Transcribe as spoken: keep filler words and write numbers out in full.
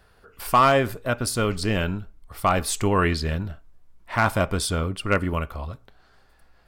Five episodes in, or five stories in, half episodes, whatever you want to call it,